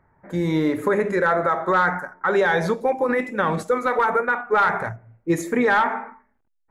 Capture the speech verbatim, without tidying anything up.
que foi retirado da placa. Aliás, o componente não. Estamos aguardando a placa esfriar